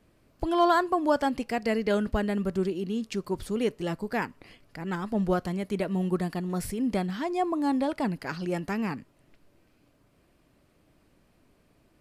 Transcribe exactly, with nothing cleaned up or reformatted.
Pengelolaan pembuatan tikar dari daun pandan berduri ini cukup sulit dilakukan karena pembuatannya tidak menggunakan mesin dan hanya mengandalkan keahlian tangan.